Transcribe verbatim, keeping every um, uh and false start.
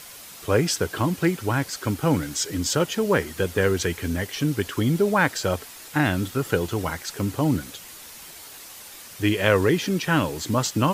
Place the complete wax components in such a way that there is a connection between the wax-up and the filter wax component. The aeration channels must not